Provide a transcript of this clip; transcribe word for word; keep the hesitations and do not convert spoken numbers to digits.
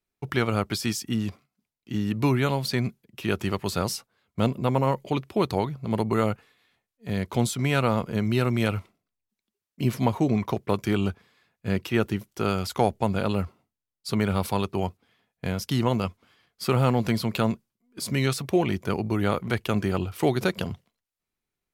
uppleva det här precis i, i början av sin kreativa process. Men när man har hållit på ett tag, när man då börjar eh, konsumera eh, mer och mer information kopplad till eh, kreativt eh, skapande eller som i det här fallet då eh, skrivande, så är det här någonting som kan smyga sig på lite och börja väcka en del frågetecken.